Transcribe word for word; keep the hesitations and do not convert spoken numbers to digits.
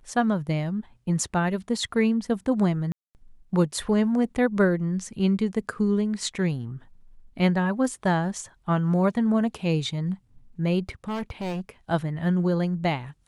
Some of them, in spite of the screams of the women, would swim with their burdens into the cooling stream, and I was thus, on more than one occasion, made to partake of an unwilling bath.